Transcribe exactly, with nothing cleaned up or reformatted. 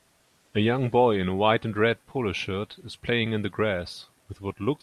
A young boy in a white and red polo shirt is playing in the grass with what looks